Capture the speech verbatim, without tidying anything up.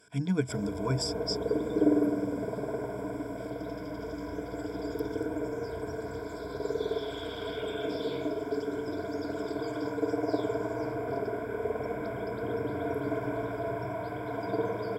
I knew it from the voices.